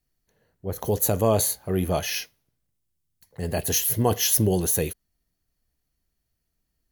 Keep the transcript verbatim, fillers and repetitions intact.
what's called Tzavas Harivash. And that's a much smaller sefer.